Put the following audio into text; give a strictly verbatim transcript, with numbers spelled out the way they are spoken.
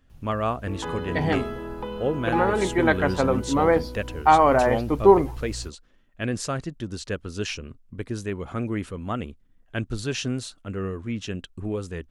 Mara and his Ejemplo. All manner of swindlers and insolvent debtors thronged public places and incited to this deposition because they were hungry for money and positions under a regent who was their